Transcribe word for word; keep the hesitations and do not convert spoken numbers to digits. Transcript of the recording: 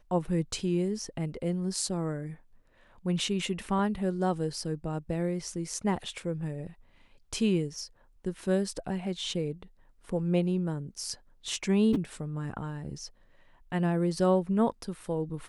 of her tears and endless sorrow, when she should find her lover so barbarously snatched from her, tears, the first I had shed for many months, streamed from my eyes, and I resolved not to fall before